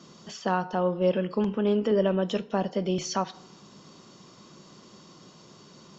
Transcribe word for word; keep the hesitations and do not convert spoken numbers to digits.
Passata, ovvero il componente della maggior parte dei software